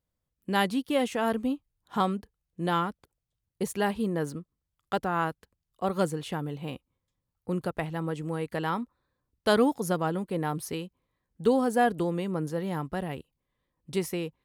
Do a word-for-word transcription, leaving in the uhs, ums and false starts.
ناجی کے اشعار میں حمد، نعت، اصلاحی نظم، قطعات اور غزل شامل ہیں ان کا پہلا مجموعہ کلام تروق زوالوں کے نام سے دو ہزار دو میں منظر عام پر آئی جسے